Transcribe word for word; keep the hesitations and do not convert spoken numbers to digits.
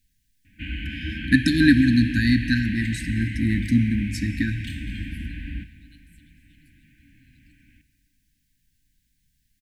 انت قول لي برضه انت ايه بتلعب ايه مستويات ايه تورنمنتس ايه كده؟